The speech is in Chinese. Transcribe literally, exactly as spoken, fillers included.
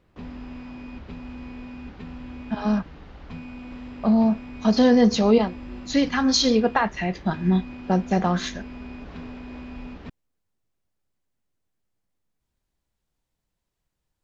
啊，哦，好像有点久远了，所以他们是一个大财团吗？在在当时。